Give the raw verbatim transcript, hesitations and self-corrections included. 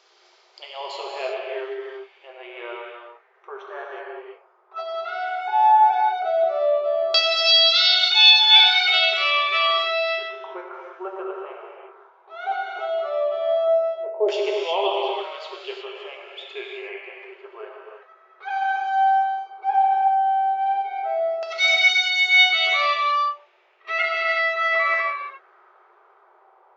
And you also have it here in the uh, first ending. Just a quick flick of the finger. Of course, you can do all of these ornaments with different fingers too. You know, you can, you can play with it.